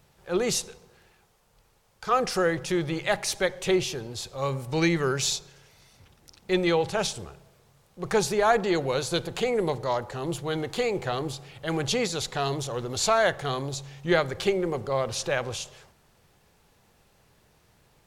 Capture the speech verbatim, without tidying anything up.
at least contrary to the expectations of believers in the Old Testament. Because the idea was that the kingdom of God comes when the king comes, and when Jesus comes or the Messiah comes, you have the kingdom of God established.